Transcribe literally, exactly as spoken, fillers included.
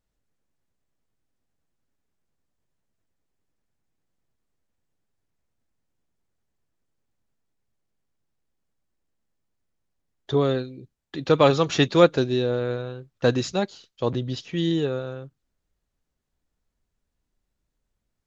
Toi, t- toi, par exemple, chez toi, t'as des, euh, t'as des snacks, genre des biscuits. euh,